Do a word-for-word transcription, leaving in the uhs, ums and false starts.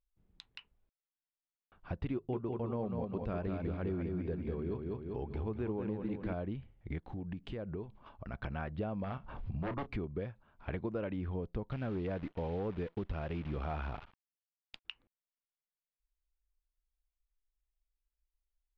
Hatiri undu onomo utariirio hari wiguithanio uyu ungihuthirwo ni thirikari, gikundi kia andu ona kana njama mundu kiumbe hari guthararia ihoto kana wiyathi o wothe utariirio haha.